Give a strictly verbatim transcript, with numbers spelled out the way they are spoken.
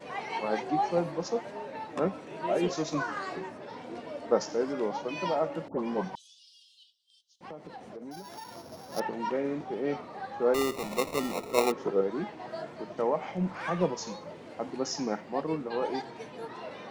وهديك شوية بصل. ها، أي صوص أنت تحبه. بس هي دي الوصفة. أنت بقى هتدخل المطبخ بتاعتك الجميلة، هتقوم جاي أنت إيه شوية البصل مقطعهم صغيرين وتشوحهم حاجة بسيطة لحد بس ما يحمروا، اللي هو إيه